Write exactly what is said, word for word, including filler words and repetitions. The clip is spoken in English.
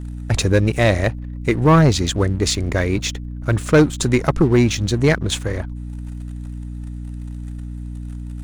Lighter than the air, it rises when disengaged and floats to the upper regions of the atmosphere.